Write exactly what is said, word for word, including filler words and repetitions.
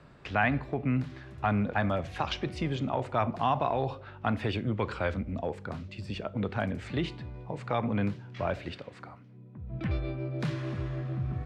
Kleingruppen an einmal fachspezifischen Aufgaben, aber auch an fächerübergreifenden Aufgaben, die sich unterteilen in Pflichtaufgaben und in Wahlpflichtaufgaben.